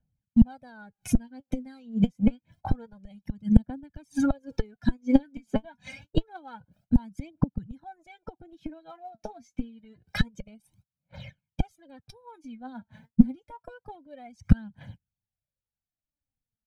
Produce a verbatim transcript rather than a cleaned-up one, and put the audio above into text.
まだつながってないですね。コロナの影響でなかなか進まずという感じなんですが、今はまあ全国、日本全国に広がろうとしている感じです。ですが当時は成田空港ぐらいしか